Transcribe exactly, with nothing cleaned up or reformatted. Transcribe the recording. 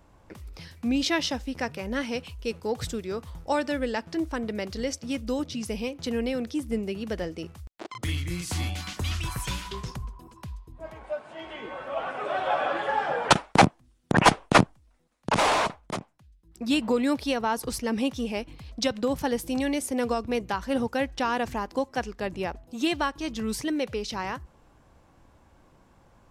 मीशा शफी का कहना है कि कोक स्टूडियो और द रिलक्टेंट फंडामेंटलिस्ट ये दो चीजें हैं जिन्होंने उनकी जिंदगी बदल दी। ये गोलियों की आवाज़ उस लम्हे की है जब दो फ़लस्तीनियों ने सिनेगॉग में दाखिल होकर चार अफराद को कत्ल कर दिया। ये वाक़या जेरूसलम में पेश आया